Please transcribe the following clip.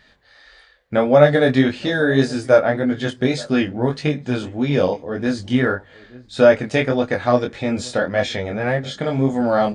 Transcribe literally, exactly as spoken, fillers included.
Now what I'm going to do here is, is that I'm going to just basically rotate this wheel or this gear so I can take a look at how the pins start meshing, and then I'm just going to move them around